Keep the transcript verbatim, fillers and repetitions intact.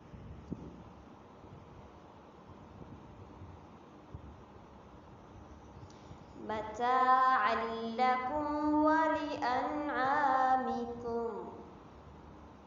متاعا لكم ولأنعامكم